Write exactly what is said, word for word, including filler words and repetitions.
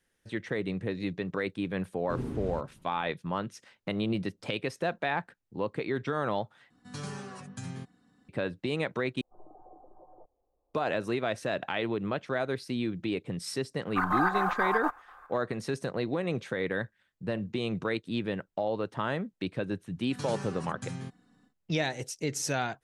your trading because you've been break even for four or five months, and you need to take a step back, look at your journal, because being at break even. But as Levi said, I would much rather see you be a consistently losing trader or a consistently winning trader than being break even all the time, because it's the default of the market. Yeah, it's it's uh